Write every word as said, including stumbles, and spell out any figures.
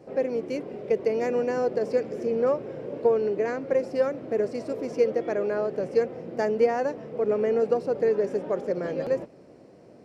Permitir que tengan una dotación, si no con gran presión, pero sí suficiente para una dotación tandeada por lo menos dos o tres veces por semana.